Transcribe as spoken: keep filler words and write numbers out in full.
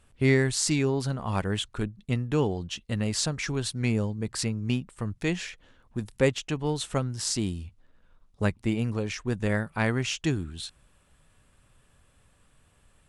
Here seals and otters could indulge in a sumptuous meal, mixing meat from fish with vegetables from the sea, like the English with their Irish stews.